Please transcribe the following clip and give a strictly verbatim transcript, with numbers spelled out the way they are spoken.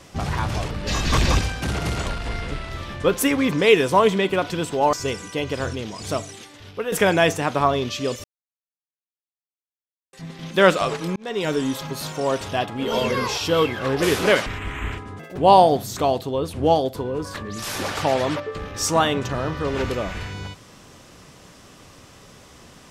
About half of it. Let's see, we've made it. As long as you make it up to this wall, we're safe. You can't get hurt anymore. So, but it's kind of nice to have the Hylian shield. There's uh, many other uses for it that we already showed in earlier videos. But anyway, wall Skulltulas, Walltulas, maybe call them, slang term for a little bit of